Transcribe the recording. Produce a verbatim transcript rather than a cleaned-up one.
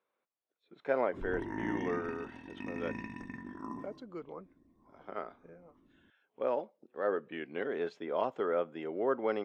So it's kind of like Ferris Bueller. That's one of that. That's a good one. Uh-huh. Yeah. Well, Robert Buettner is the author of the award-winning